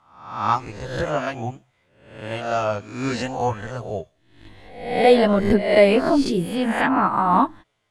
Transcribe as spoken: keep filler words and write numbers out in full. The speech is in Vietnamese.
Rất là manh mún, là người dân ồn rất là khổ. Đây là một thực tế không chỉ riêng xã Mỏ Ó,